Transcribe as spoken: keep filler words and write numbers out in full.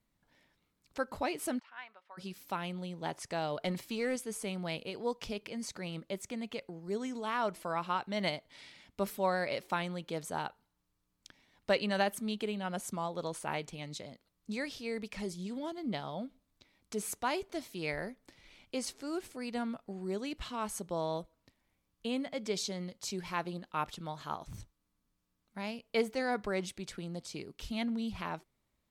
for quite some time before he finally lets go. And fear is the same way. It will kick and scream. It's going to get really loud for a hot minute before it finally gives up. But, you know, that's me getting on a small little side tangent. You're here because you want to know, despite the fear, is food freedom really possible in addition to having optimal health, right? Is there a bridge between the two? Can we have